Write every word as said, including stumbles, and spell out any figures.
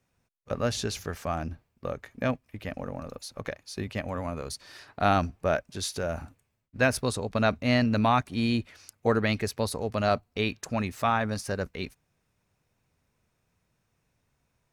But let's just for fun look. Nope, you can't order one of those. Okay, so you can't order one of those. Um, but just uh, that's supposed to open up, and the Mach-E order bank is supposed to open up eight twenty-five instead of eight